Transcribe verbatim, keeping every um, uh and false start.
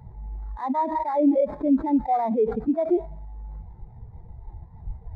আবার time extension করা হয়েছে, ঠিক আছে।